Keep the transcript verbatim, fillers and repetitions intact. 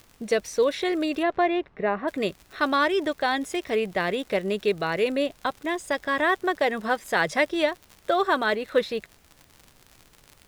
जब social media पर एक ग्राहक ने हमारी दुकान से खरीदारी करने के बारे में अपना सकारात्मक अनुभव साझा किया तो हमारी खुशी